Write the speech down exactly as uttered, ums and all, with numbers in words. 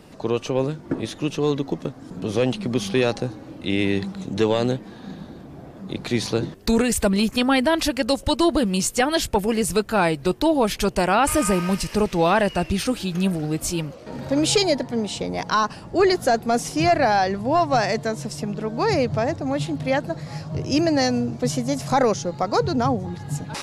Вкорочували і скручували докупи. Зонтики будуть стояти, і дивани, і крісла. Туристам літні майданчики до вподоби. Містяни ж поволі звикають до того, що тераси займуть тротуари та пішохідні вулиці. Помещение – это помещение, а улица, атмосфера Львова – это совсем другое, и поэтому очень приятно именно посидеть в хорошую погоду на улице.